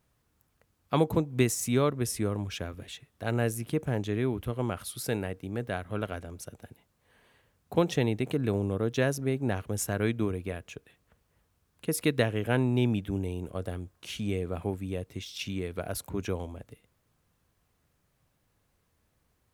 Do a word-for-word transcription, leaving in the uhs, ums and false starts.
اما کند بسیار بسیار مشوشه. در نزدیکی پنجره اتاق مخصوص ندیمه در حال قدم زدنه. کند شنیده که لئونورا جذب یک نغمه سرای دورگرد شده. کسی که دقیقاً نمیدونه این آدم کیه و هویتش چیه و از کجا آمده.